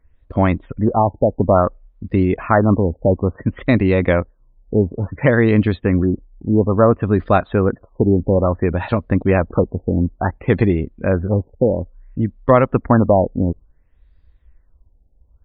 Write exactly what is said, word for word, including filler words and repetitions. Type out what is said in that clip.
points. The aspect about the high number of cyclists in San Diego is very interesting. We we have a relatively flat city in Philadelphia, but I don't think we have quite the same activity as elsewhere. You brought up the point about, you know,